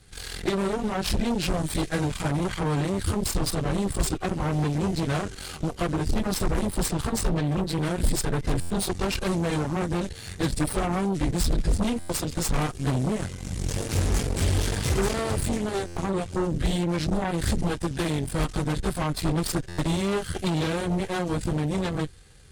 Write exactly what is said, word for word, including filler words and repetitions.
يوم عشرين جون في القاني حوالي خمسة وسبعين فاصلة أربعة مليون دينار مقابل اثنين وسبعين فاصلة خمسة مليون دينار في سنة ألفين وستة عشر، أي ما يعادل ارتفاعا بنسبة اثنين فاصلة تسعة بالمئة. وفيما يتعلق بمجموع خدمة الدين فقد ارتفعت في نفس التاريخ إلى مئة وثمانين